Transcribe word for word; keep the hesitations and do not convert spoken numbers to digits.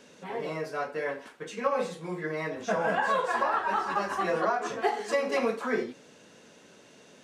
Your hand's not there, but you can always just move your hand and show them. So stop. That's, that's the other option. Same thing with three.